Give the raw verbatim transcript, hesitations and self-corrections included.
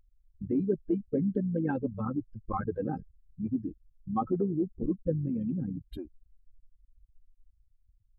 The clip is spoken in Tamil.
தெய்வத்தை பெண் தன்மையாக பாவித்து பாடுதலால் இஃது மகடூஉ பொருட்டன்மை அணி ஆயிற்று.